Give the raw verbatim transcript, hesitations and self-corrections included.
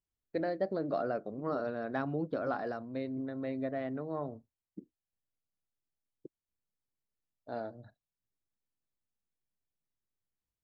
Cái đó chắc Linh gọi là cũng là, là đang muốn trở lại làm main main Garen đúng không? À,